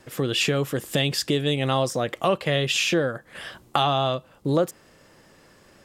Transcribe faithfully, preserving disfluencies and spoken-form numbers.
for the show for Thanksgiving, and I was like, okay, sure. Uh, let's